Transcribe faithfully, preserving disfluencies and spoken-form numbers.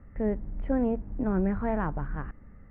คือช่วงนี้นอนไม่ค่อยหลับอะค่ะ